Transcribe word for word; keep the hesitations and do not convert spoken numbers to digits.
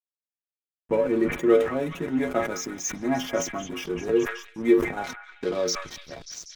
با الکترودهایی که روی قفسه سینه‌اش چسبانده شده روی تخت دراز کشیده است.